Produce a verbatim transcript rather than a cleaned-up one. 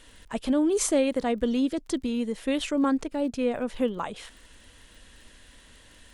I can only say that I believe it to be the first romantic idea of her life.